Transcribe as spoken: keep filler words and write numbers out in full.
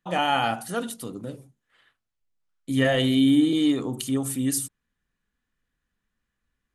gato, fizeram de tudo, né? E aí, o que eu fiz